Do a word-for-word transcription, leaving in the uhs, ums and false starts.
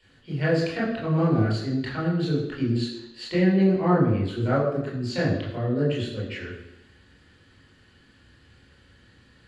He has kept among us in times of peace standing armies without the consent of our legislature.